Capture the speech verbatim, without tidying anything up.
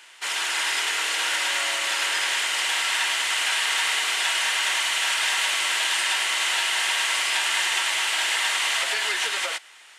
I think we should have